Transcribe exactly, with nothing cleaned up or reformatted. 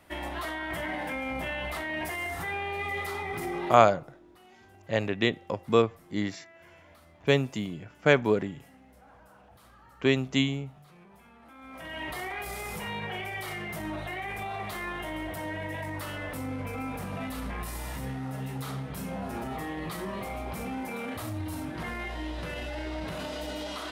R and the date of birth is twenty February twenty